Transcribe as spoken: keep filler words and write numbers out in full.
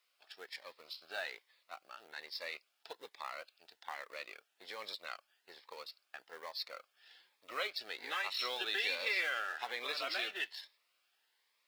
to which opens today. That man, and then he'd say, put the pirate into pirate radio. He joins us now. He's, of course, Emperor Roscoe. Great to meet you nice after all to these be years. Here. Having listened I made to it.